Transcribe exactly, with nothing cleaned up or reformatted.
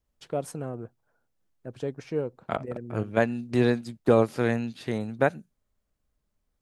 çıkarsın abi. Yapacak bir şey yok A- derim ben. Ben birazcık Galatasaray'ın şeyini ben